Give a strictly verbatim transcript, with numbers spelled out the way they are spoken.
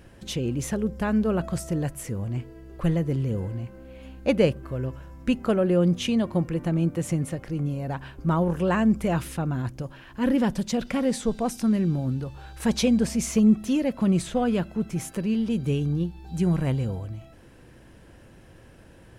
cieli salutando la costellazione, quella del leone. Ed eccolo, piccolo leoncino completamente senza criniera, ma urlante e affamato, arrivato a cercare il suo posto nel mondo, facendosi sentire con i suoi acuti strilli degni di un re leone.